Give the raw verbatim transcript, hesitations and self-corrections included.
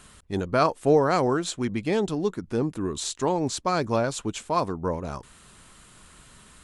In about four hours, we began to look at them through a strong spyglass which Father brought out.